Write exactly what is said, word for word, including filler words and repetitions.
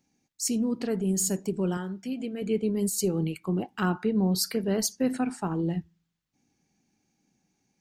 Si nutre di insetti volanti di medie dimensioni come api, mosche, vespe e farfalle.